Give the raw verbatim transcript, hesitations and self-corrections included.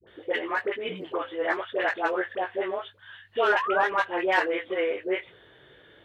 en el marketing y consideramos que las labores que hacemos son las que van más allá de ese... De ese